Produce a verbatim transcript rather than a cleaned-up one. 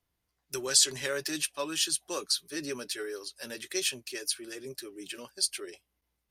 The Western Heritage publishes books, video materials, and education kits relating to regional history.